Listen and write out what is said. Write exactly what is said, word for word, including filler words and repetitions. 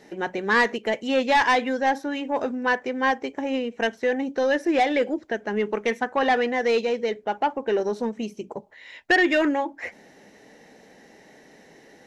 matemáticas, y ella ayuda a su hijo en matemáticas y fracciones y todo eso, y a él le gusta también, porque él sacó la vena de ella y del papá, porque los dos son físicos, pero yo no.